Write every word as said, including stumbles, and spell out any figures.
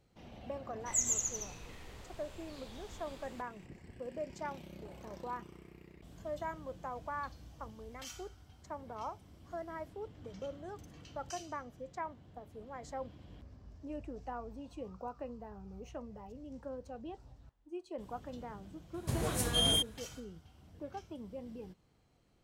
Bên còn lại mở cửa cho tới khi mực nước sông cân bằng với bên trong để tàu qua. Thời gian một tàu qua khoảng mười lăm phút, trong đó hơn hai phút để bơm nước và cân bằng phía trong và phía ngoài sông. Nhiều chủ tàu di chuyển qua kênh đào nối sông Đáy Ninh Cơ cho biết, di chuyển qua kênh đào giúp rút ngắn phương tiện thủy từ các tỉnh ven biển